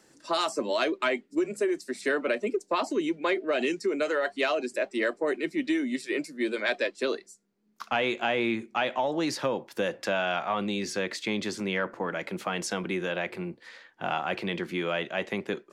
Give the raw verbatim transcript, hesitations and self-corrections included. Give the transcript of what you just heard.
possible. I, I wouldn't say it's for sure, but I think it's possible you might run into another archaeologist at the airport. And if you do, you should interview them at that Chili's. I I, I always hope that uh, on these exchanges in the airport, I can find somebody that I can uh, I can interview. I, I think that